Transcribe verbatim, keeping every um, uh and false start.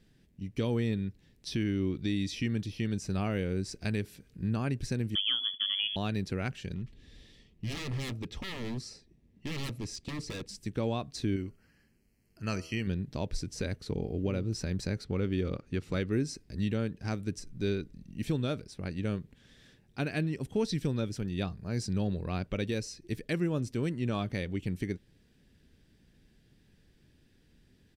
you go in to these human to human scenarios, and if ninety percent of your online interaction, you don't have the tools, you don't have the skill sets to go up to another human, the opposite sex or, or whatever, same sex, whatever your, your flavor is, and you don't have the, the, you feel nervous, right? You don't, and, and of course you feel nervous when you're young, like it's normal, right? But I guess if everyone's doing, you know, okay, we can figure